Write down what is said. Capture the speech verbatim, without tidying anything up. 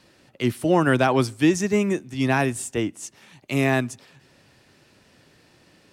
a foreigner that was visiting the United States. And